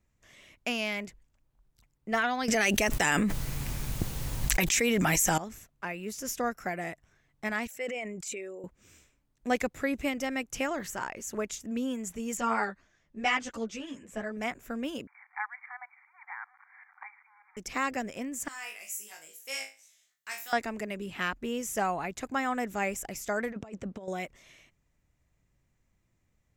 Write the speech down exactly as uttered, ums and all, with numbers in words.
And not only did I get them, I treated myself. I used the store credit, and I fit into like a pre-pandemic tailor size, which means these are magical jeans that are meant for me. Every time I see them, I see the tag on the inside, I see how they fit. I feel like I'm going to be happy. So I took my own advice. I started to bite the bullet.